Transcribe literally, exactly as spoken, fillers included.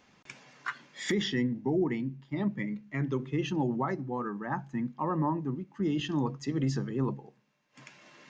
Fishing, boating, camping, and occasional whitewater rafting are among the recreational activities available.